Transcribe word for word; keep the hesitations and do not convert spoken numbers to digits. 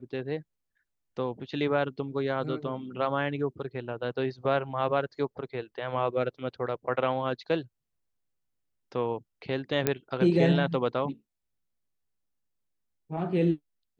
करते थे। तो पिछली बार तुमको याद हो तो हम्म। हम रामायण के ऊपर खेला था, तो इस बार महाभारत के ऊपर खेलते हैं। महाभारत में थोड़ा पढ़ रहा हूँ आजकल, तो खेलते हैं फिर। अगर ठीक है। खेलना है तो बताओ। हाँ, खेल